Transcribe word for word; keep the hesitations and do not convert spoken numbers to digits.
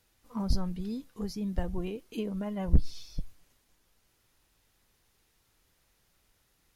En Zambie, au Zimbabwe et au Malawi.